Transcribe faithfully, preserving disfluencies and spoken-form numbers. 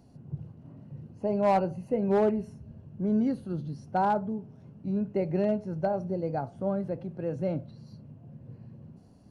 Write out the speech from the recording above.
Senhoras e senhores, ministros de Estado e integrantes das delegações aqui presentes,